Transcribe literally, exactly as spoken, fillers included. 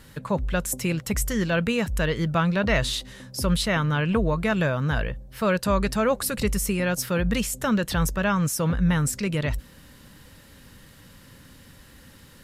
kopplats till textilarbetare i Bangladesh som tjänar låga löner. Företaget har också kritiserats för bristande transparens om mänskliga rättigheter.